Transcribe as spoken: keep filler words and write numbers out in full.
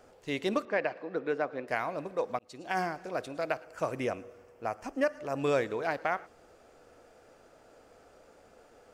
Thì cái mức cài đặt cũng được đưa ra khuyến cáo là mức độ bằng chứng A, tức là chúng ta đặt khởi điểm là thấp nhất là mười đối iPad.